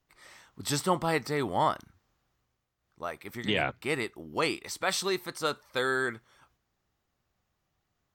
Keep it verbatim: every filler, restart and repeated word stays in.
Well, just don't buy it day one. Like, if you're going to yeah. get it, wait. Especially if it's a third